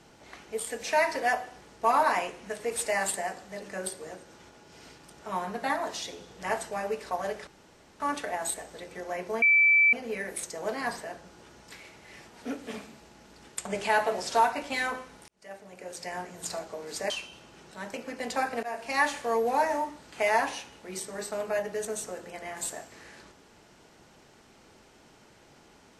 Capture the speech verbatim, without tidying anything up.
It's subtracted up by the fixed asset that it goes with on the balance sheet. That's why we call it a contra asset. But if you're labeling it here, it's still an asset. The capital stock account definitely goes down in stockholders' equity. I think we've been talking about cash for a while. Cash, resource owned by the business, so it'd be an asset.